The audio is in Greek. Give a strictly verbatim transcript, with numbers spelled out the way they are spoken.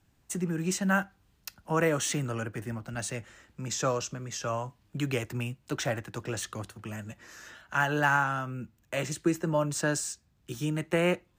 σε δημιουργήσει ένα ωραίο σύνολο, ρε παιδί μου, το να είσαι μισός με μισό. You get me. Το ξέρετε, το κλασικό αυτό που λένε. Αλλά εσείς που είστε μόνοι σας, γίνεται